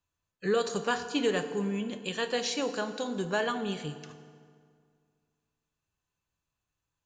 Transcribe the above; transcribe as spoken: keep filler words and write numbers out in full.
L'autre partie de la commune est rattachée au canton de Ballans-Miré.